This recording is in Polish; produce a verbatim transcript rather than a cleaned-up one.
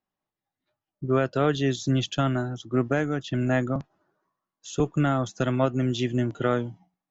"Była to odzież zniszczona, z grubego, ciemnego sukna o staromodnym, dziwnym kroju."